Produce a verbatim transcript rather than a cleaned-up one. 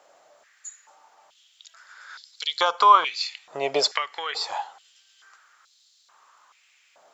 Приготовить, не беспокойся.